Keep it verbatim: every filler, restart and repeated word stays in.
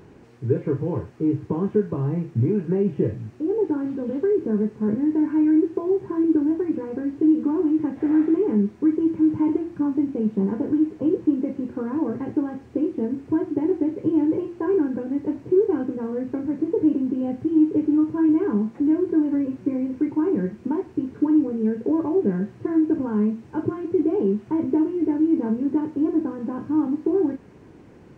This report is sponsored by News Nation. Amazon delivery service partners are hiring full-time delivery drivers to meet growing customer demand. Receive competitive compensation of at least eighteen fifty per hour at select stations, plus benefits and a sign-on bonus of two thousand dollars from participating D S Ps if you apply now. No delivery experience required. Must be twenty-one years or older. Terms apply. Apply today at w w w dot amazon dot com forward